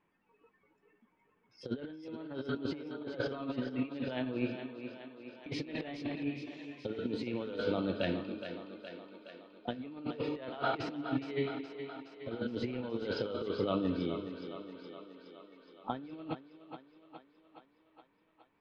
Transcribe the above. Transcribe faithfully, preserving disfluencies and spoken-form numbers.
सदर अंजुमन हज़रत मसीह मौद अलैहिस्सलाम की ज़िंदगी में कायम हुई। किसने कायम की? हज़रत मसीह मौद अलैहिस्सलाम ने कायम की। अंजुमन को इख्तियारात किसने दिए? हज़रत मसीह मौद अलैहिस्सलाम ने दिए। अंजुमन